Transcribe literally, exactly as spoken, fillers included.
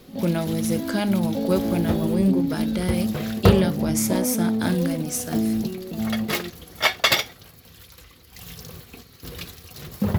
Kuna uwezekano wa kuwepo na mawingu baadaye, ila kwa sasa anga ni safi.